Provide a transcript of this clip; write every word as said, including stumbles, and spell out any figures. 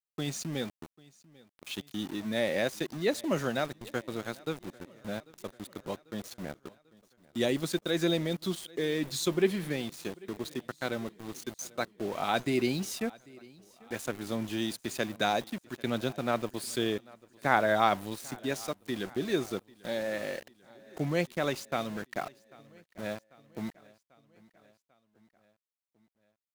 conhecimento. Achei que, né, essa, e essa é uma jornada que a gente vai fazer o resto da vida, né? Essa busca do autoconhecimento. E aí você traz elementos é, de sobrevivência, que eu gostei pra caramba que você destacou. A aderência dessa visão de especialidade, porque não adianta nada você... Cara, ah, vou seguir essa trilha. Beleza. É, como é que ela está no mercado? Né? Como...